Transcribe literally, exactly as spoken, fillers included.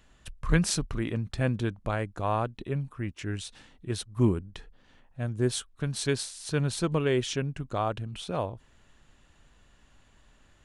principally intended by God in creatures, is good, and this consists in assimilation to God himself.